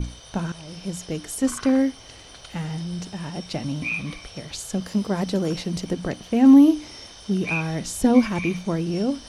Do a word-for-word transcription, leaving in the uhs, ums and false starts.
by his big sister and uh, Jenny and Pierce. So congratulations to the Britt family. We are so happy for you.